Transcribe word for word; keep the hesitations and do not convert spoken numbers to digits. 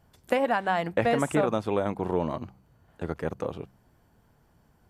Tehdään näin. Ehkä Pesso. Mä kirjoitan sulle jonkun runon, joka kertoo sun